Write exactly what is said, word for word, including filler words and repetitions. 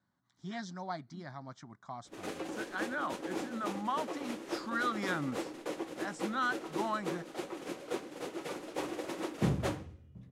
He has no idea how much it would cost. I know. It's in the multi-trillions. That's not going to...